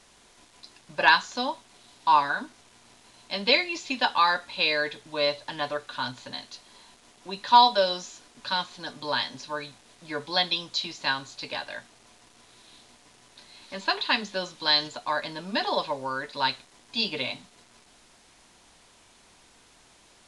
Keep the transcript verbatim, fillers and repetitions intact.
brazo, arm, and there you see the R paired with another consonant. We call those consonant blends, where you're blending two sounds together. And sometimes those blends are in the middle of a word, like tigre.